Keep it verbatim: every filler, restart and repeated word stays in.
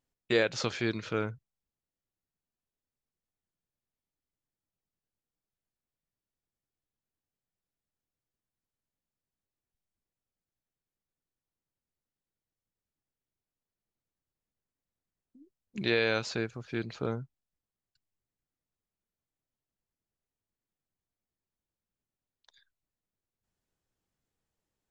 Ja, das auf jeden Fall. Ja, ja, safe auf jeden Fall.